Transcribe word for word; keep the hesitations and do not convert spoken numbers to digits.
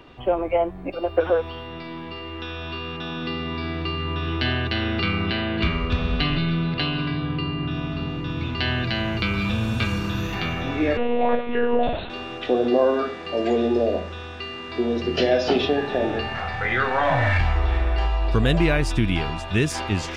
to them again, even if it hurts. For the murder of William Miller, who was the gas station attendant. But you're wrong. From N B I Studios, this is